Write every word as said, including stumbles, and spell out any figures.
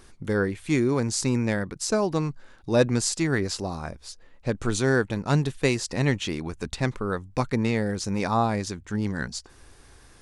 very few and seen there but seldom, led mysterious lives, had preserved an undefaced energy with the temper of buccaneers and the eyes of dreamers.